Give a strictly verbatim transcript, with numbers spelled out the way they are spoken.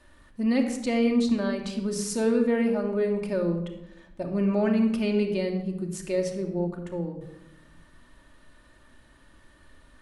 The next day and night he was so very hungry and cold that when morning came again he could scarcely walk at all.